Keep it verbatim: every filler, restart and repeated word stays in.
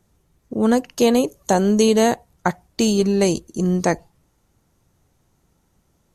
உனக்கெனைத் தந்திட அட்டி யில்லை. இந்தக்